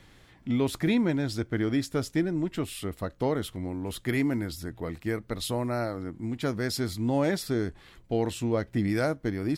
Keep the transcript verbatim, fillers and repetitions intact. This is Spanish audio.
Los crímenes de periodistas tienen muchos eh, factores, como los crímenes de cualquier persona. Muchas veces no es eh, por su actividad periodística.